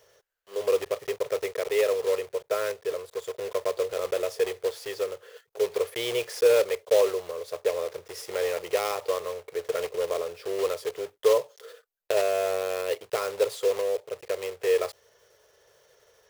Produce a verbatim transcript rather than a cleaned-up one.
un numero di partite importanti in carriera, un ruolo importante. L'anno scorso comunque ha fatto anche una bella serie in post-season contro Phoenix. McCollum, lo sappiamo, da tantissimi anni navigato, hanno anche veterani come Valanciunas e tutto. Uh, I Thunder sono praticamente la